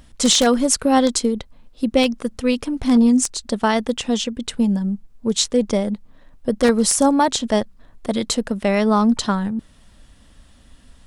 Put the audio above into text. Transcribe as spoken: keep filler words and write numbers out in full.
To show his gratitude, he begged the three companions to divide the treasure between them, which they did, but there was so much of it that it took a very long time.